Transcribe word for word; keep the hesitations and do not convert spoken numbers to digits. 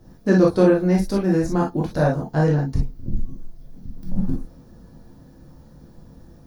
del doctor Ernesto Ledesma Hurtado. Adelante.